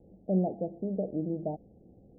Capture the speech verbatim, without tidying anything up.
and like your feedback really does.